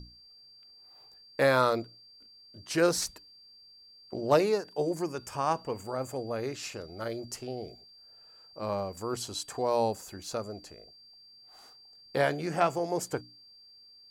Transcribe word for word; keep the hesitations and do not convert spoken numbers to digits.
and just lay it over the top of Revelation nineteen, uh, verses twelve through seventeen. And you have almost a